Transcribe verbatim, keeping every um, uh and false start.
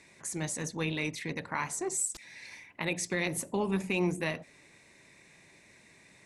Maximus as we lead through the crisis and experience all the things that